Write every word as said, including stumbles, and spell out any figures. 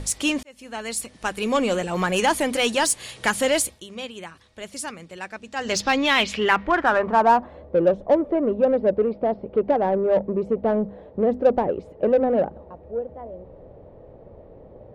quince ciudades patrimonio de la humanidad, entre ellas Cáceres y Mérida. Precisamente la capital de España es la puerta de entrada de los once millones de turistas que cada año visitan nuestro país. Elena Nevado. A puerta de